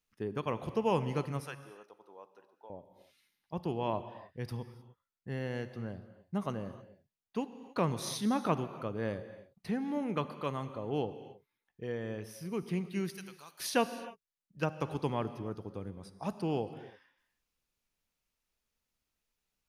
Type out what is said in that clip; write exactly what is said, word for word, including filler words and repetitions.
で、だから言葉を磨きなさいって言われたことがあったりとか、あとは、えっと、えっとね、なんかね、どっかの島かどっかで、天文学かなんかを、えーすごい研究してた学者だったこともあるって言われたことあります。あと、